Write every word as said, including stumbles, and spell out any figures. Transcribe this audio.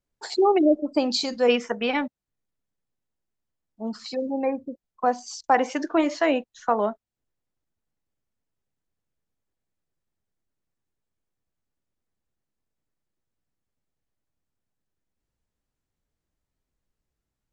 Filme nesse sentido aí, sabia? Um filme meio que com esse- parecido com isso aí que tu falou.